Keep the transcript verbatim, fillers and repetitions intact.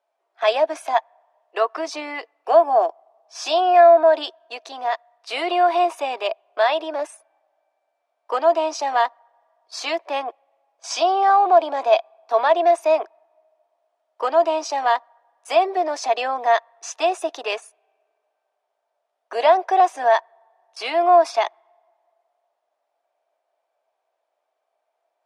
はやぶさろくじゅうごごう新青森行きがじゅうりょう編成で参ります。この電車は終点新青森まで止まりません。この電車は全部の車両が指定席です。グランクラスはじゅうごうしゃ。